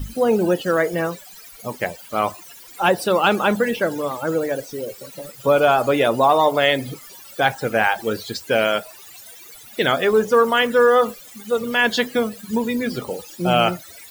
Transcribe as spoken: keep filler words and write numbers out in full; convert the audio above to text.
playing The Witcher right now. Okay, well, I so I'm I'm pretty sure I'm wrong. I really got to see it. Okay. But uh, but yeah, La La Land. Back to that was just uh, you know, it was a reminder of the magic of movie musicals. Mm-hmm. Uh,